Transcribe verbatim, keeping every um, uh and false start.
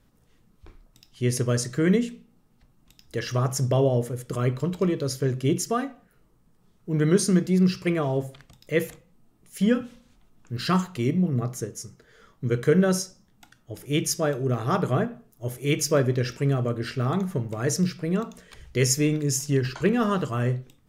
Hier ist der weiße König. Der schwarze Bauer auf F drei kontrolliert das Feld G zwei. Und wir müssen mit diesem Springer auf F vier einen Schach geben und matt setzen. Und wir können das auf E zwei oder H drei. Auf E zwei wird der Springer aber geschlagen vom weißen Springer. Deswegen ist hier Springer H drei